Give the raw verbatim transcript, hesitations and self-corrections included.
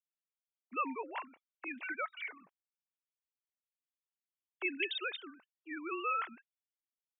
Number one. Introduction. In this lesson, you will learn